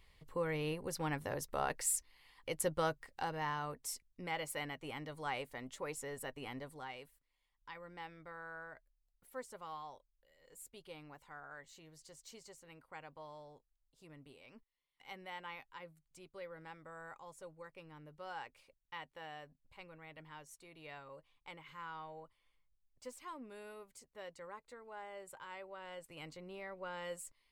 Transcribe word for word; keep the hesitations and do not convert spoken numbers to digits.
Puri was one of those books. It's a book about medicine at the end of life and choices at the end of life. I remember, first of all, speaking with her. She was just, she's just an incredible human being. And then I, I deeply remember also working on the book at the Penguin Random House studio and how, just how moved the director was, I was, the engineer was.